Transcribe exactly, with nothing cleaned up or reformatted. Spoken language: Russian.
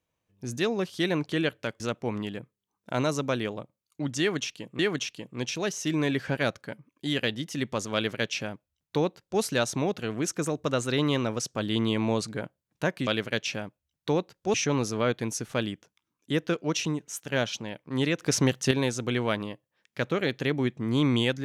Сделала Хелен Келлер, так запомнили. Она заболела. У девочки, девочки началась сильная лихорадка, и родители позвали врача. Тот после осмотра высказал подозрение на воспаление мозга. Так и звали врача. Тот еще называют энцефалит. И это очень страшное, нередко смертельное заболевание, которое требует немедленного